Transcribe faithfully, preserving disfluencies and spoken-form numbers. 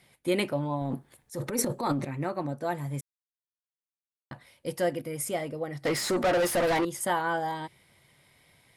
Tiene como sus pros y sus contras, ¿no? Como todas las de esto de que te decía, de que bueno, estoy súper desorganizada,